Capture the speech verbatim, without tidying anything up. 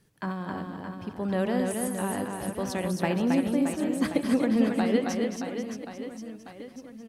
Uh, people noticed, uh, people started inviting me to places I weren't invited to.